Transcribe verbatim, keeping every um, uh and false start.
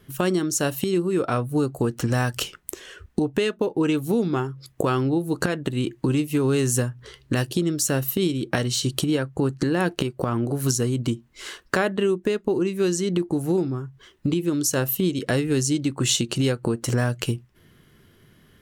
fanya msafiri huyo avue koti lake. Upepo ulivuma kwa nguvu kadri ulivyoweza, lakini msafiri alishikilia koti lake kwa nguvu zaidi. Kadri upepo ulivyozidi kuvuma, ndivyo msafiri alivyozidi kushikilia koti lake.